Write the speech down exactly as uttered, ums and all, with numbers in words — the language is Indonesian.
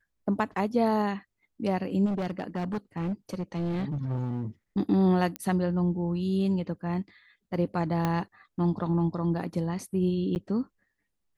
tempat aja biar ini biar gak gabut kan ceritanya. Hmm. Mm-mm, lagi sambil nungguin gitu kan daripada nongkrong-nongkrong gak jelas di itu